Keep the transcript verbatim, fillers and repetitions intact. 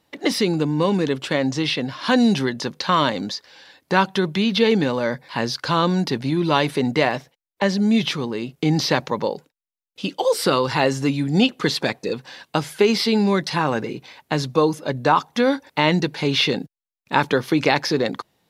Witnessing the moment of transition hundreds of times, Doctor B J Miller has come to view life and death as mutually inseparable. He also has the unique perspective of facing mortality as both a doctor and a patient. After a freak accident